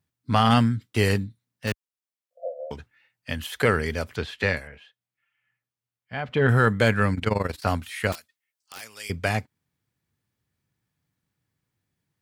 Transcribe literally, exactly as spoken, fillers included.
Mom did as told and scurried up the stairs. After her bedroom door thumped shut, I lay back